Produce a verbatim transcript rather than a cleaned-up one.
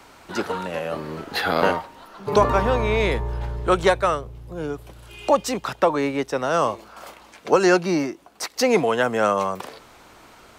이제 겁내요. 음, 자. 네. 또 아까 형이 여기 약간 꽃집 같다고 얘기했잖아요. 원래 여기 특징이 뭐냐면